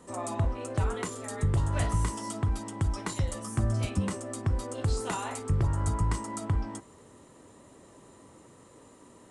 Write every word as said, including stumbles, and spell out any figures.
call a Donna Karan twist, which is taking each side